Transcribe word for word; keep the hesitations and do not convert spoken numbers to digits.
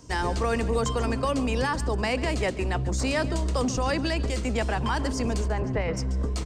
Ο πρώην Υπουργός Οικονομικών μιλά στο Μέγκα για την απουσία του, τον Σόιμπλε και τη διαπραγμάτευση με τους δανειστές.